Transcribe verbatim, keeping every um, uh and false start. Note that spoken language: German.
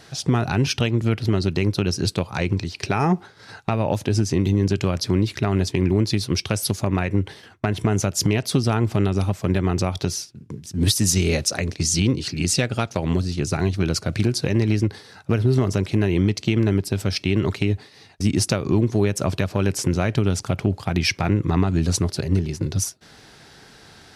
erstmal anstrengend wird, dass man so denkt, so das ist doch eigentlich klar, aber oft ist es in den Situationen nicht klar und deswegen lohnt es sich, um Stress zu vermeiden, manchmal einen Satz mehr zu sagen von einer Sache, von der man sagt, das müsste sie ja jetzt eigentlich sehen, ich lese ja gerade, warum muss ich ihr sagen, ich will das Kapitel zu Ende lesen, aber das müssen wir unseren Kindern eben mitgeben, damit sie verstehen, okay, sie ist da irgendwo jetzt auf der vorletzten Seite oder ist gerade hochgradig spannend, Mama will das noch zu Ende lesen, das